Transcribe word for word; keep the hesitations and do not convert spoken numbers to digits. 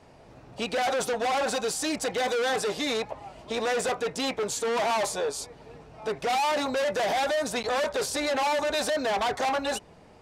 He gathers the waters of the sea together as a heap. He lays up the deep in storehouses. The God who made the heavens, the earth, the sea, and all that is in them. I come in this